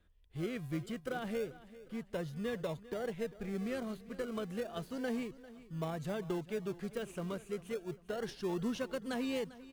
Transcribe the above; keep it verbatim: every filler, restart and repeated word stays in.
हे विचित्र आहे की तज्ञ डॉक्टर हे प्रीमियर हॉस्पिटल मधले असूनही माझ्या डोकेदुखीच्या समस्येचे उत्तर शोधू शकत नाहीयेत.